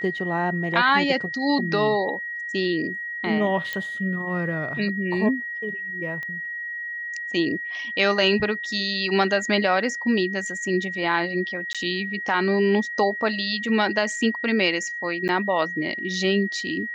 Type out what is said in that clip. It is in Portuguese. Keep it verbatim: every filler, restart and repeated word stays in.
pizza de lá, a melhor Ai, comida é que eu comi. tudo! Sim, é. Nossa senhora, como Uhum. eu queria. Sim, eu lembro que uma das melhores comidas assim de viagem que eu tive tá no, no topo ali de uma das cinco primeiras, foi na Bósnia. Gente,